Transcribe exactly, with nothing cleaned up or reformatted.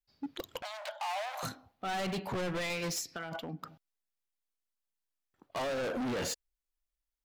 Und auch bei the Cranberries Beratung. Uh, yes.